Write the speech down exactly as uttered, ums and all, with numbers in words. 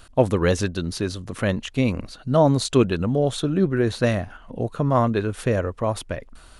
Of the residences of the French kings, none stood in a more salubrious air, or commanded a fairer prospect.